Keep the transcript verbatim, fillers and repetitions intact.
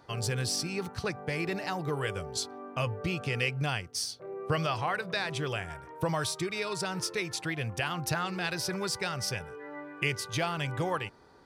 In a sea of clickbait and algorithms, a beacon ignites. From the heart of Badgerland, from our studios on State Street in downtown Madison, Wisconsin, it's John and Gordy.